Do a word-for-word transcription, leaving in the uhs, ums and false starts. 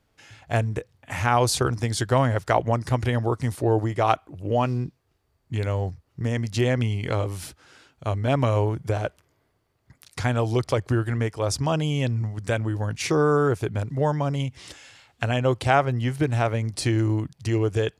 and how certain things are going. I've got one company I'm working for. We got one, you know, mammy jammy of a memo that kind of looked like we were going to make less money, and then we weren't sure if it meant more money. And I know, Kevin, you've been having to deal with it